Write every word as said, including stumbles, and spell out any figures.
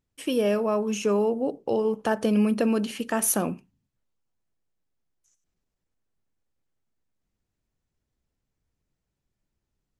Fiel ao jogo ou tá tendo muita modificação?